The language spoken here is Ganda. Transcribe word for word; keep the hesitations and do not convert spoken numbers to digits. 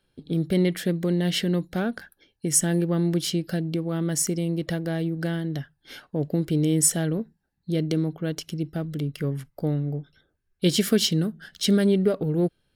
Impenetrable National Park esangibwa mu bukiikaddyo bw'amaserengeta ga Uganda okumpi n'ensalo ya Democratic Republic of Congo. Ekifo kino kimanyiddwa olwo